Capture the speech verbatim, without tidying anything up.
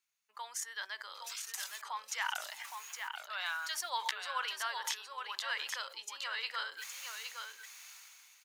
公司的那个公司的那个框架了、欸，框架了。对啊，就是我比如说我领到一个题目，我就有一个已经有一个已经有一个。